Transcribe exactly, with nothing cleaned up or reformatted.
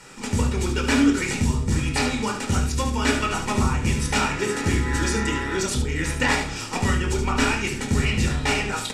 Fucking with the people, the crazy one. Really twenty-one hunts for fun, but I'm a lion style. Beers and dinners, I swear it's that.